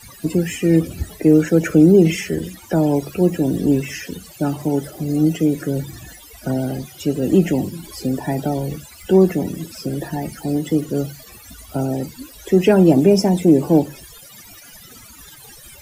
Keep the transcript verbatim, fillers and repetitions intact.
就是比如说纯意识到多种意识，然后从这个呃这个一种形态到多种形态，从这个呃就这样演变下去以后，